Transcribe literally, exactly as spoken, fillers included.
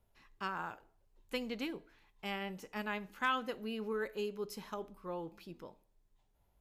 uh, thing to do. And, and I'm proud that we were able to help grow people.